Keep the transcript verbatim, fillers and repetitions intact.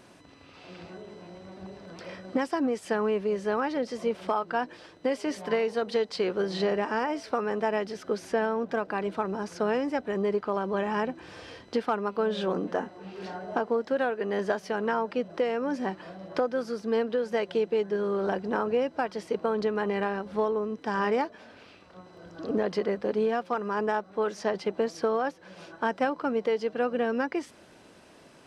Nessa missão e visão, a gente se foca nesses três objetivos gerais: fomentar a discussão, trocar informações e aprender e colaborar de forma conjunta. A cultura organizacional que temos é todos os membros da equipe do LACNOG participam de maneira voluntária da diretoria, formada por sete pessoas, até o comitê de programa, que